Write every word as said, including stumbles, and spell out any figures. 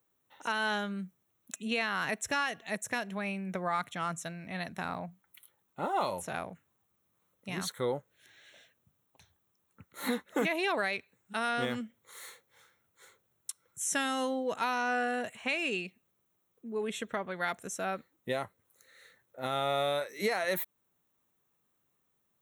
Um, yeah, it's got it's got Dwayne The Rock Johnson in it though. Oh, so yeah, he's cool. Yeah, he all right. Um, yeah. So, uh, hey, well, we should probably wrap this up. Yeah. Uh, yeah. If